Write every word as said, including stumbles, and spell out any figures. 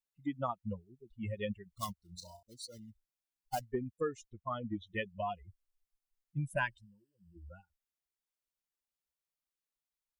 He did not know that he had entered Compton's office and had been first to find his dead body. In fact, no one knew that.